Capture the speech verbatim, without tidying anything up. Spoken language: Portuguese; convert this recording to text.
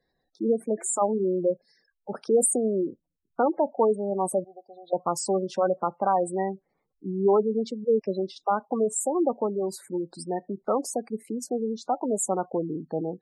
Que reflexão linda. Porque, assim, tanta coisa na nossa vida que a gente já passou, a gente olha para trás, né? E hoje a gente vê que a gente está começando a colher os frutos, né? Com tanto sacrifício, a gente está começando a colheita, né?